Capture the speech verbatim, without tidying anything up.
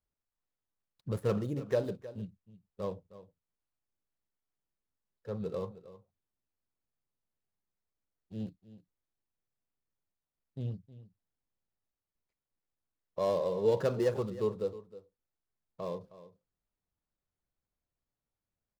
بس لما نيجي نتكلم. مم. اه، كمل. اه. مم. مم. اه، اه، هو كان بياخد الدور ده. اه.